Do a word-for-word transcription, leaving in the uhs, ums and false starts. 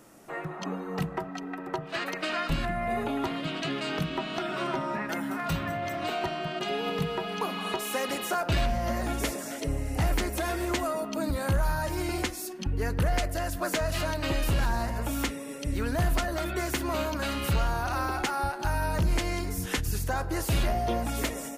Said it's a bliss. Every time you open your eyes, your greatest possession is life. You'll never live this moment twice. So stop your stress.